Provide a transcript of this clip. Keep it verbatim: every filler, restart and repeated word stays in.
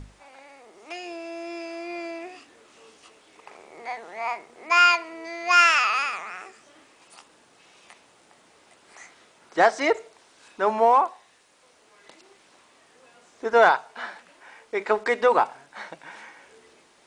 That's it? No more? Thế thôi à? Không kết thúc à?